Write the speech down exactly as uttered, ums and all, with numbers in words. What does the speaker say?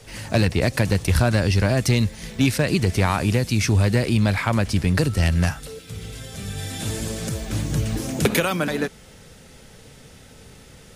التي أكد اتخاذ إجراءات لفائدة عائلات شهداء ملحمة بن قردان.